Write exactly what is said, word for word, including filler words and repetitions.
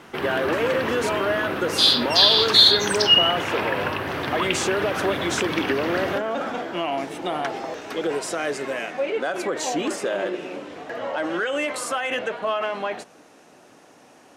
Yeah, way to just grab the smallest symbol possible. Are you sure that's what you should be doing right now? No, it's not. Look at the size of that. That's what she said. I'm really excited to put on Mike's